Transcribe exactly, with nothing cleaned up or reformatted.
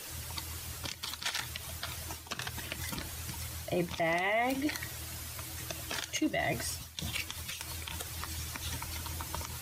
a bag, two bags